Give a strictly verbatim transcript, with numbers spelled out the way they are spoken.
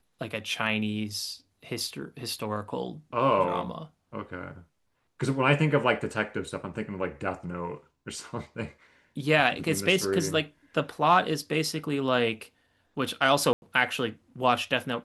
like a Chinese histor historical Oh, drama. okay. Because when I think of like detective stuff, I'm thinking of like Death Note or something. Yeah, Like a it's basically because mystery. like the plot is basically like, which I also actually watched Death Note